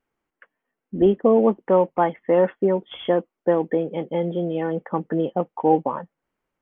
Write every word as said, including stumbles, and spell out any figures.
Vigo was built by Fairfield Shipbuilding and Engineering Company of Govan.